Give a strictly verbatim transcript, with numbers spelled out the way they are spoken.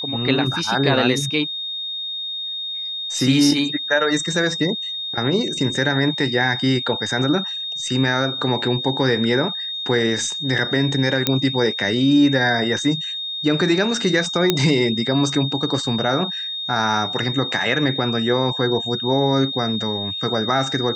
como que la Mm, vale, física del vale. skate. Sí, Sí, sí, sí. claro, y es que, ¿sabes qué? A mí, sinceramente, ya aquí confesándolo, sí me da como que un poco de miedo, pues de repente tener algún tipo de caída y así. Y aunque digamos que ya estoy, de- digamos que un poco acostumbrado a, por ejemplo, caerme cuando yo juego fútbol, cuando juego al básquetbol,